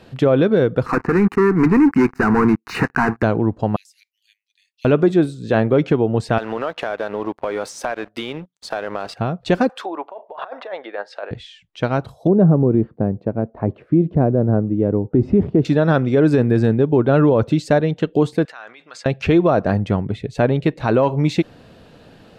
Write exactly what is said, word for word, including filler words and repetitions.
جالبه به خاطر اینکه میدونید یک زمانی چقدر در اروپا مذهب حالا به جز جنگایی که با مسلمونا کردن اروپایی‌ها سر دین، سر مذهب، چقدر تو اروپا با هم جنگیدن سرش، چقدر خون همو ریختن، چقدر تکفیر کردن همدیگه رو، به سیخ کشیدن همدیگه رو زنده زنده بردن رو آتیش سر اینکه غسل تعمید مثلا کی باید انجام بشه، سر اینکه طلاق میشه